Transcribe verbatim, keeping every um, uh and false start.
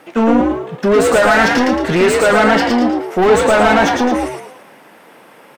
to to square minus two, three square minus two, four square minus two,